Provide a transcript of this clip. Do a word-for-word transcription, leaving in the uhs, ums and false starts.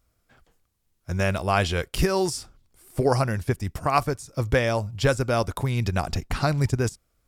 And then Elijah kills four hundred fifty prophets of Baal. Jezebel, the queen, did not take kindly to this.